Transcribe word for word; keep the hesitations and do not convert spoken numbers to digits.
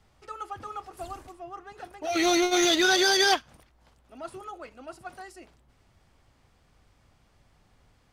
Falta uno, falta uno, por favor, por favor, vengan, vengan. Uy, uy, uy, ayuda, ayuda, ayuda. Nomás uno, güey, nomás falta ese.